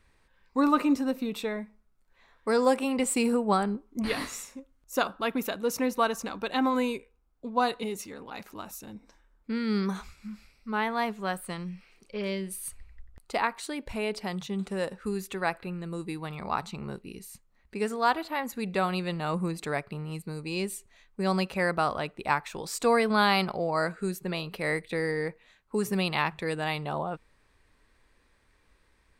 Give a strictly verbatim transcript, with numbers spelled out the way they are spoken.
We're looking to the future. We're looking to see who won. Yes. So, like we said, listeners, let us know. But Emily, what is your life lesson? Hmm. My life lesson is to actually pay attention to who's directing the movie when you're watching movies. Because a lot of times we don't even know who's directing these movies. We only care about like the actual storyline or who's the main character, who's the main actor that I know of.